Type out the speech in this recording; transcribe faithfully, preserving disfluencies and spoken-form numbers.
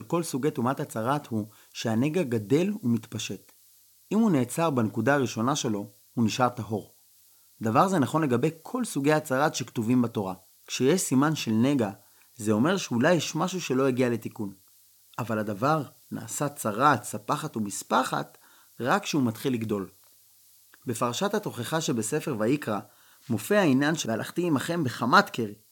כל סוגי טומאת הצרת הוא שהנגע גדל ומתפשט. אם הוא נעצר בנקודה הראשונה שלו, הוא נשאר טהור. דבר זה נכון לגבי כל סוגי הצרת שכתובים בתורה. כשיש סימן של נגע, זה אומר שאולי יש משהו שלא הגיע לתיקון. אבל הדבר נעשה צרת, ספחת ומספחת רק כשהוא מתחיל לגדול. בפרשת התוכחה שבספר ויקרא מופיע העניין של הלכתי עמכם בחמת קרי.